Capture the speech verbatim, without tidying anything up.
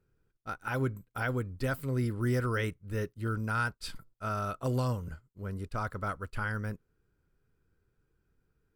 I would I would definitely reiterate that you're not uh, alone when you talk about retirement.